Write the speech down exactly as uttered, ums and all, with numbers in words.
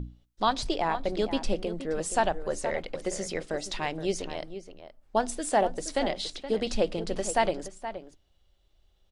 Launch the app and you'll be taken through a setup wizard if this is your first time using it. Once the setup is finished, you'll be taken to the settings.